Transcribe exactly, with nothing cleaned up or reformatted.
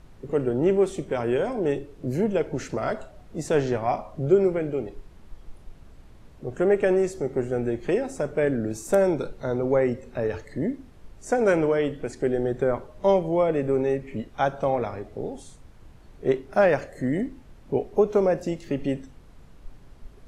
le code de niveau supérieur, mais vu de la couche Mac, il s'agira de nouvelles données. Donc le mécanisme que je viens de décrire s'appelle le Send and Wait A R Q. Send and Wait parce que l'émetteur envoie les données puis attend la réponse. Et A R Q pour Automatic Repeat